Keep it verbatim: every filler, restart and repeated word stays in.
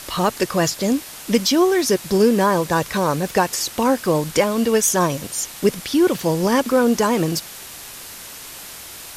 Pop the question? The jewelers at Blue Nile dot com have got sparkle down to a science with beautiful lab-grown diamonds